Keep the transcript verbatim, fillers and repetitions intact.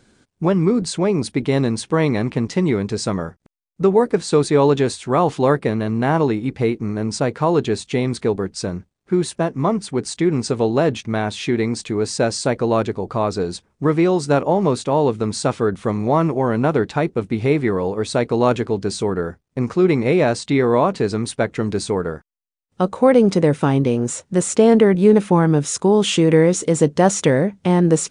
When mood swings begin in spring and continue into summer. The work of sociologists Ralph Larkin and Natalie E. Payton and psychologist James Gilbertson, who spent months with students of alleged mass shootings to assess psychological causes, reveals that almost all of them suffered from one or another type of behavioral or psychological disorder, including A S D or autism spectrum disorder. According to their findings, the standard uniform of school shooters is a duster, and the